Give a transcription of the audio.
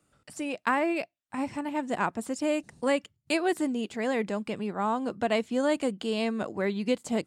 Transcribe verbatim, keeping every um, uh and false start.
See, I I kind of have the opposite take. Like, it was a neat trailer, don't get me wrong, but I feel like a game where you get to